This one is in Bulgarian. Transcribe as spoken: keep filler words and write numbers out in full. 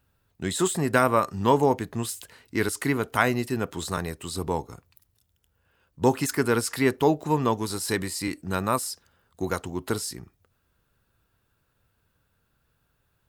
Но Исус ни дава нова опитност и разкрива тайните на познанието за Бога. Бог иска да разкрие толкова много за себе си на нас, когато го търсим.